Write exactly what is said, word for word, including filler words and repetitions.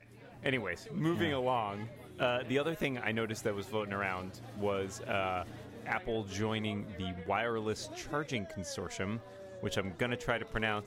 Anyways, moving yeah. along. Uh, the other thing I noticed that was floating around was uh, Apple joining the Wireless Charging Consortium, which I'm going to try to pronounce